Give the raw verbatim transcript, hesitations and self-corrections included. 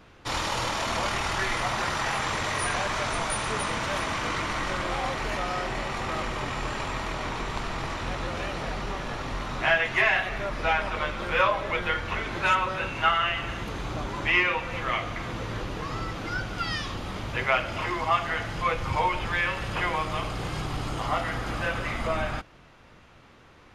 And again, Sassamanville with their two thousand nine field truck. They've got two hundred foot hose reels, two of them, one hundred seventy-five